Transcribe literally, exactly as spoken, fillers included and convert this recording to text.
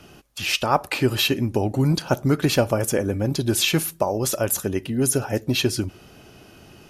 Die Stabkirche in Borgund hat möglicherweise Elemente des Schiffbaus als religiöse heidnische Symbole.